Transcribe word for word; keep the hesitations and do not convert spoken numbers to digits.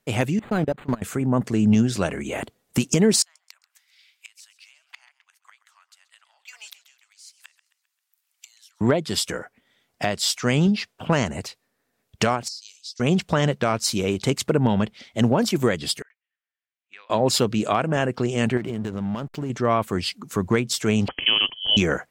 Hey, have you signed up for my free monthly newsletter yet? The Inner Sanctum. It's a jam-packed with great content, and all you need to do to receive it is register at strange planet dot c a. strange planet dot c a. It takes but a moment, and once you've registered, you'll also be automatically entered into the monthly draw for for Great Strange Year.